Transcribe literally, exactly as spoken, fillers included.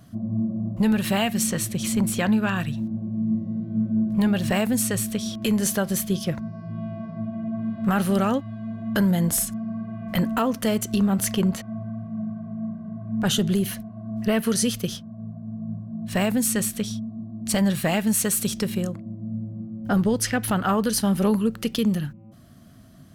Nummer vijfenzestig sinds januari. Nummer vijfenzestig in de statistieken. Maar vooral een mens. En altijd iemands kind. Alsjeblieft, rij voorzichtig. vijfenzestig zijn er vijfenzestig te veel. Een boodschap van ouders van verongelukte kinderen.